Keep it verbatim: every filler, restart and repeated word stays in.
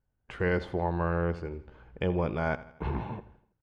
Transformers and and whatnot.